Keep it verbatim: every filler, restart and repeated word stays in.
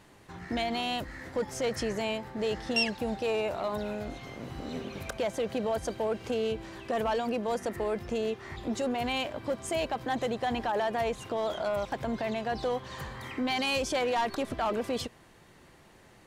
मैंने खुद से चीज़ें देखी क्योंकि कैसर की बहुत सपोर्ट थी, घर वालों की बहुत सपोर्ट थी। जो मैंने खुद से एक अपना तरीका निकाला था इसको ख़त्म करने का, तो मैंने शहरियार की फ़ोटोग्राफ़ी